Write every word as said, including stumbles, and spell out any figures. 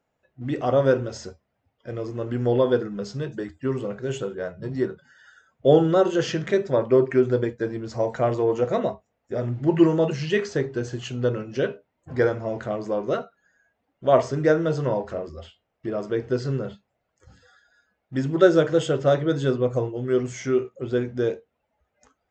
bir ara vermesi, en azından bir mola verilmesini bekliyoruz arkadaşlar. Yani ne diyelim. Onlarca şirket var dört gözle beklediğimiz halka arz olacak ama yani bu duruma düşeceksek de seçimden önce gelen halka arzlarda varsın gelmesin o halka arzlar. Biraz beklesinler. Biz buradayız arkadaşlar. Takip edeceğiz bakalım. Umuyoruz şu özellikle